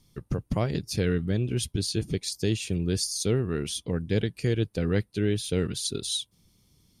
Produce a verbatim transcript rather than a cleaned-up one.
Proprietary vendor-specific station list servers or dedicated directory services.